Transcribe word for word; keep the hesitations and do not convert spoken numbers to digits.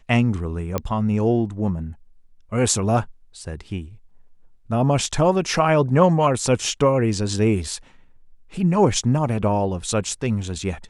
angrily upon the old woman. "Ursula," said he, "thou must tell the child no more such stories as these. He knoweth not at all of such things as yet.